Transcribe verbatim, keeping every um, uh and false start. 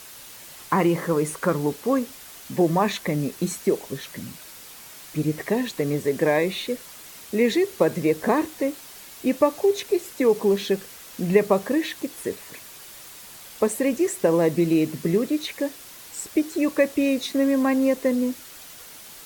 ореховой скорлупой, бумажками и стеклышками. Перед каждым из играющих лежит по две карты и по кучке стеклышек для покрышки цифр. Посреди стола белеет блюдечко с пятью копеечными монетами.